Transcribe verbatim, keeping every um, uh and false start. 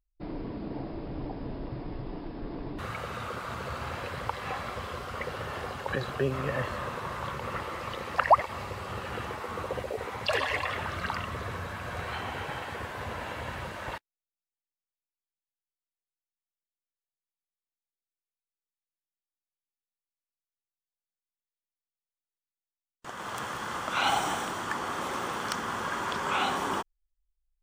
It's big, guys.